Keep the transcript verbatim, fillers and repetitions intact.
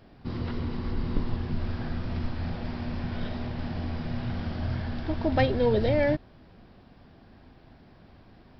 Don't go biting over there.